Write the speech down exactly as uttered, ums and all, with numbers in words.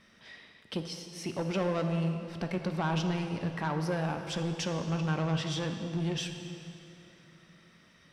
Keď si obžalovaný v takejto vážnej kauze a všeličo máš na rovaši, že budeš